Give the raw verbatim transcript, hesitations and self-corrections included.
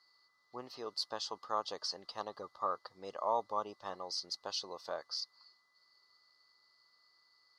Winfield Special Projects in Canoga Park made all body panels and special effects.